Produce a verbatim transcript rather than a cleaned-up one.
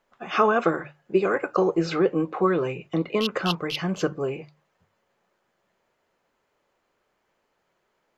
However, the article is written poorly and incomprehensibly.